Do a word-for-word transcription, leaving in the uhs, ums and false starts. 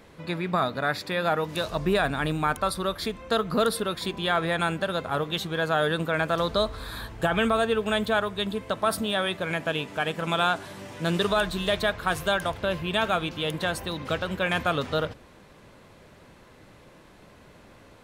आरोग्य विभाग, राष्ट्रीय आरोग्य अभियान आणि माता सुरक्षित तर घर सुरक्षित या अभियानांतर्गत आरोग्य शिबिराचं आयोजन करण्यात आलं होतं। ग्रामीण भागातील रुग्णांच्या आरोग्याची तपासणी यावेळी करण्यात आली। कार्यक्रमाला नंदुरबार जिल्ह्याच्या खासदार डॉक्टर हिना गावित यांच्या हस्ते उद्घाटन करण्यात आलं। तर